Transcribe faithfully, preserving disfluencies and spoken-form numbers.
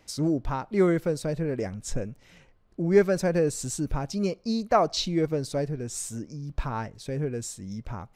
十五%， 六月份衰退了两成，五月份衰退了 百分之十四， 今年一到七月份衰退了 百分之十一， 衰退了 百分之十一。